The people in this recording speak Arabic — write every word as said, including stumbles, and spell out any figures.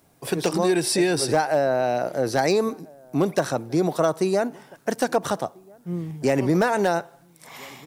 في التقدير السياسي زعيم منتخب ديمقراطيا ارتكب خطأ. يعني بمعنى